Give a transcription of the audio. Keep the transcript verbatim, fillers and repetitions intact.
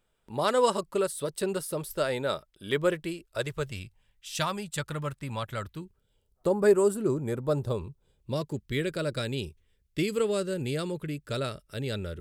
మానవ హక్కుల స్వచ్ఛంద సంస్థ అయిన లిబర్టీ అధిపతి షామీ చక్రబర్తి మాట్లాడుతూ, తొంభై రోజులు నిర్బంధం మాకు పీడకల కానీ తీవ్రవాద నియామకుడి కల అని అన్నారు.